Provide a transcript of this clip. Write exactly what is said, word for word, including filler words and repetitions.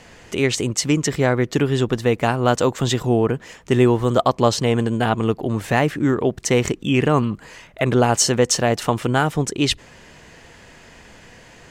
Het eerst in twintig jaar weer terug is op het W K laat ook van zich horen. De Leeuwen van de Atlas nemen het namelijk om vijf uur op tegen Iran. En de laatste wedstrijd van vanavond is...